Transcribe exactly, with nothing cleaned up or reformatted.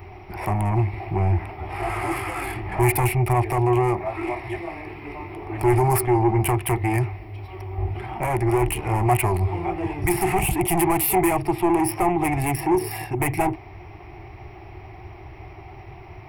tanıyorum. Beşiktaş'ın taraftarları duyduğumuz gibi bugün çok çok iyi. Evet, güzel e, maç oldu. bir sıfır. İkinci maç için bir hafta sonra İstanbul'a gideceksiniz. Beklenti